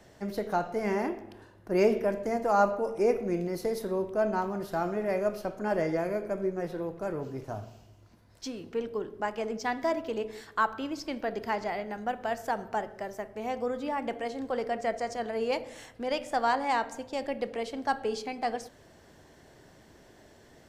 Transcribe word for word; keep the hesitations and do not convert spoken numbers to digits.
हमसे खाते हैं, परहेज करते हैं, तो आपको एक महीने से इस रोग का नामो निशान नहीं रहेगा, सपना रह जाएगा कभी मैं इस रोग का रोगी था। जी बिल्कुल। बाकी अधिक जानकारी के लिए आप टीवी स्क्रीन पर दिखाए जा रहे नंबर पर संपर्क कर सकते हैं। गुरुजी, हाँ, डिप्रेशन को लेकर चर्चा चल रही है। मेरा एक सवाल है आपसे कि अगर डिप्रेशन का पेशेंट अगर